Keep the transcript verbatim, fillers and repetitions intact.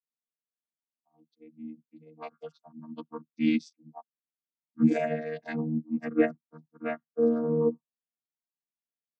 Incredibile, guarda sta andando fortissimo. Lui è è un è rap, rap